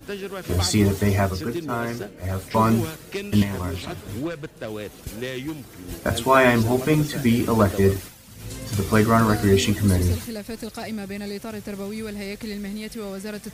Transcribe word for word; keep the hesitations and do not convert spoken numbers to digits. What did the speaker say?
see that they have a good time, they have fun, and they learn something. That's why I'm hoping to be elected to the Playground Recreation Committee.